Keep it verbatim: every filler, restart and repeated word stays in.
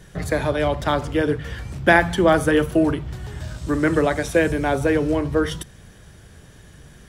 Like I said, how they all tie together back to Isaiah forty. Remember, like I said, in Isaiah one verse two,